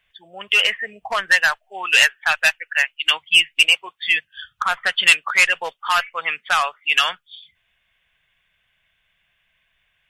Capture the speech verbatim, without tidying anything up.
umuntu esimkhonze kakhulu as South Africa. You know, he's been able to carve such an incredible path for himself, you know.